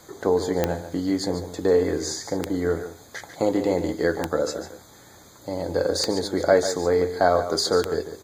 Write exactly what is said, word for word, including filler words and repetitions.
tools you're going to be using today is going to be your handy dandy air compressor. And uh, as soon as we isolate out the circuit,